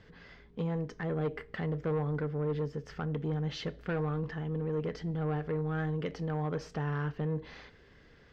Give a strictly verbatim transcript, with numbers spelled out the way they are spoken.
And I like kind of the longer voyages. It's fun to be on a ship for a long time and really get to know everyone and get to know all the staff. And